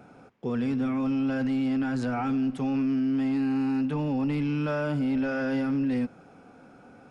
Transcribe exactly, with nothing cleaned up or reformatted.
قل ادعوا الذين زعمتم من دون الله لا يملك